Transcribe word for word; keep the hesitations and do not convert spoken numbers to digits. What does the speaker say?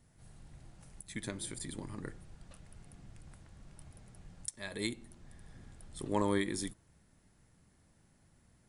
two times fifty is one hundred. Add eight. So one oh eight is equal